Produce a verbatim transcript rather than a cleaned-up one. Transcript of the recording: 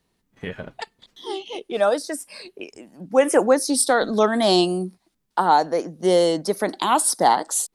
Yeah. You know, it's just once it once you start learning, uh, the the different aspects